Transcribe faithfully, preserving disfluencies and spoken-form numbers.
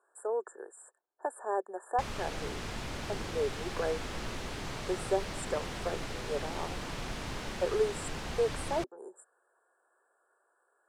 soldiers has had an effect on me and made me brave. The Zeks don't frighten me at all. At least, they excite me.